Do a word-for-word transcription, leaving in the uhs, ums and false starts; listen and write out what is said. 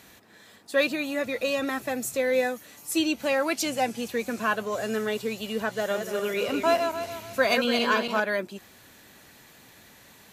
So right here you have your A M F M stereo, C D player, which is M P three compatible, and then right here you do have that auxiliary input for any iPod or M P three.